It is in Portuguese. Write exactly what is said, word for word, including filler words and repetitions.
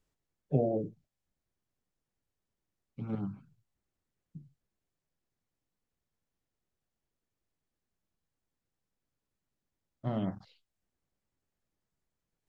O, hum, hum.